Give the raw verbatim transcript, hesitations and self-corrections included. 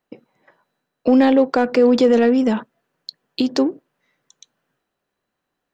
Una loca que huye de la vida. ¿Y tú?